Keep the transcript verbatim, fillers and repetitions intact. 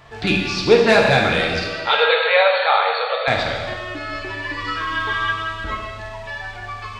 peace with their families under the clear skies of the pleasure.